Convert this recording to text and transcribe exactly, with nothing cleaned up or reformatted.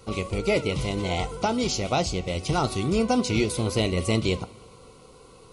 给不改点灾难，当面先把先白前两岁人当起有松山来站点的。